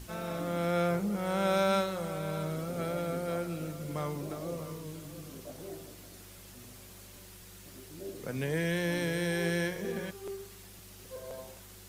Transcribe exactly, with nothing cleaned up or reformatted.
المولى بني